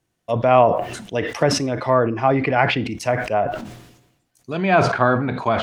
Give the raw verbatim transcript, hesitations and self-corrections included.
about like pressing a card and how you could actually detect that. Let me ask Carvin a question.